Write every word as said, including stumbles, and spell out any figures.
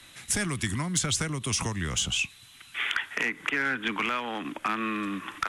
Θέλω τη γνώμη σας, θέλω το σχόλιο σας. Ε, κύριε Τζιγκουλάου, αν